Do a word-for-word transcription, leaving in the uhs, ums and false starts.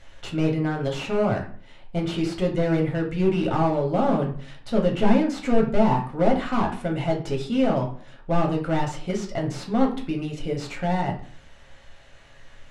maiden on the shore, and she stood there in her beauty all alone, till the giant strode back red hot from head to heel, while the grass hissed and smoked beneath his tread.